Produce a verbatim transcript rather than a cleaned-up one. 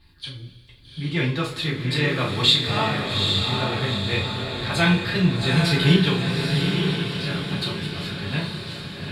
좀 미디어 인더스트리의 문제가 무엇인가 생각을 했는데 가장 큰 문제는 제 개인적으로